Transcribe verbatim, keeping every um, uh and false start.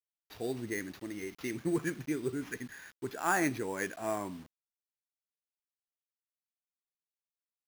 hold the game in twenty eighteen, we wouldn't be losing, which I enjoyed. Um,